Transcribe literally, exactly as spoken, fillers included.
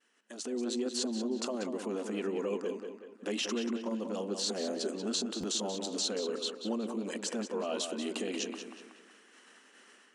As there was yet some little time before the theater would open, they strayed upon the velvet sands and listened to the songs of the sailors, one of whom extemporized for the occasion.